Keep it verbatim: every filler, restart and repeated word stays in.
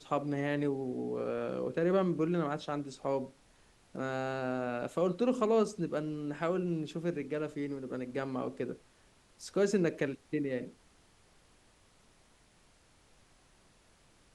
صحابنا يعني و... وتقريبا بيقول لي انا ما عادش عندي صحاب. آه، فقلت له خلاص نبقى نحاول نشوف الرجاله فين ونبقى نتجمع وكده. بس كويس انك كلمتني يعني.